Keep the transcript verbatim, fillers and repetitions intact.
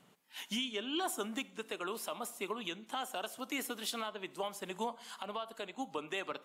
ಈ ಎಲ್ಲ ಸಂದಿಗ್ಧತೆಗಳು, ಸಮಸ್ಯೆಗಳು ಎಂಥ ಸರಸ್ವತಿ ಸದೃಶನಾದ ವಿದ್ವಾಂಸನಿಗೂ ಅನುವಾದಕನಿಗೂ ಬಂದೇ ಬರ್ತವೆ.